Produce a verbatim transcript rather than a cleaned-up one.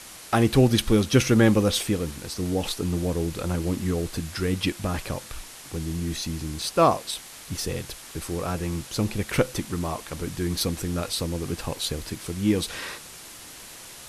And he told his players, just remember this feeling, it's the worst in the world and I want you all to dredge it back up when the new season starts, he said, before adding some kind of cryptic remark about doing something that summer that would hurt Celtic for years.